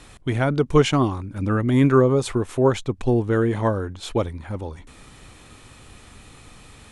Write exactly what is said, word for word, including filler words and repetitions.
We had to push on, and the remainder of us were forced to pull very hard, sweating heavily.